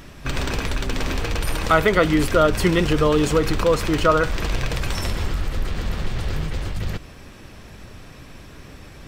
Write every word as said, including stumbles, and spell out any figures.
I think I used uh, two ninja abilities way too close to each other.